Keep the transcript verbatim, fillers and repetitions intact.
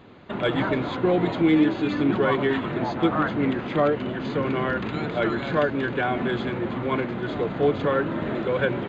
Uh, you can scroll between your systems right here. You can split between your chart and your sonar, uh, your chart and your down vision. If you wanted to just go full chart, you can go ahead and